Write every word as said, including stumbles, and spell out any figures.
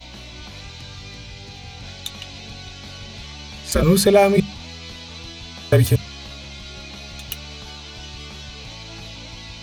Sanusi Lami sarkin